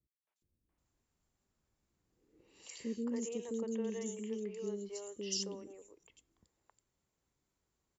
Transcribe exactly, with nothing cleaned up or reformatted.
карина которая не любила делать что нибудь